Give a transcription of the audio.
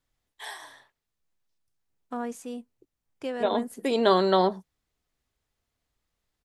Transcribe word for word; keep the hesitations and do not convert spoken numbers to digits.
Ay, sí, qué No, vergüenza. sí, no, no.